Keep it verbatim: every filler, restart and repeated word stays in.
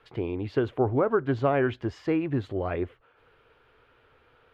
He says, for whoever desires to save his life